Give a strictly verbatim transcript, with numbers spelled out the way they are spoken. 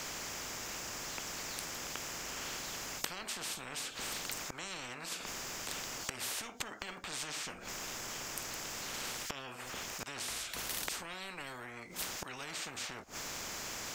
Consciousness means a superimposition of this trinary relationship